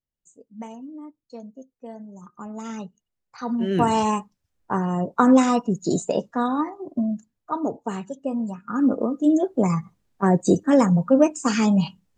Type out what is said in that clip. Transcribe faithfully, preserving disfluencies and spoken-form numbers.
Sẽ bán nó trên cái kênh là online. Thông Ừm. qua ờ, online thì chị sẽ có ừm, có một vài cái kênh nhỏ nữa. Thứ nhất là ờ, chị có làm một cái website nè.